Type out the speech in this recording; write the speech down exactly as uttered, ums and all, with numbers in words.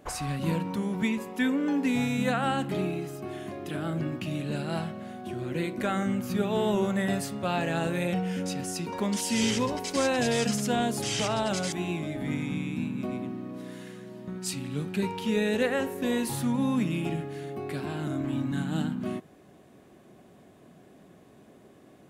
Si ayer tuviste un día gris, tranquila, yo haré canciones para ver si así consigo fuerzas para vivir. Si lo que quieres es huir, camina.